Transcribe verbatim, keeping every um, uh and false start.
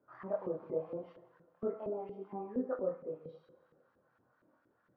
هر اردیبهشت پر انرژی ترین روز اردیبهشت